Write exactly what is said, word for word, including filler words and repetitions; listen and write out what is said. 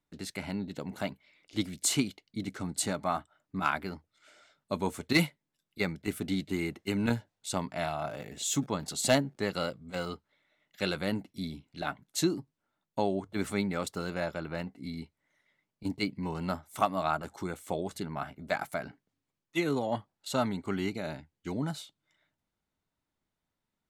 Det skal handle lidt omkring likviditet i det konverterbare marked. Og hvorfor det? Jamen det er fordi det er et emne, som er øh, super interessant. Det har været relevant i lang tid, og det vil formentlig også stadig være relevant i en del måneder fremadrettet, kunne jeg forestille mig i hvert fald. Derudover så er min kollega Jonas